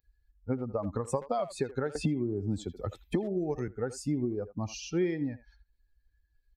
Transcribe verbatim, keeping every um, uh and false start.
Это там красота, все красивые, значит, актеры, красивые отношения.